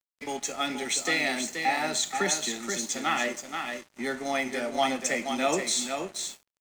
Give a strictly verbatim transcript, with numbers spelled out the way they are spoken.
able to understand, to understand as Christians, as Christians and tonight, tonight you're going to want to take notes, notes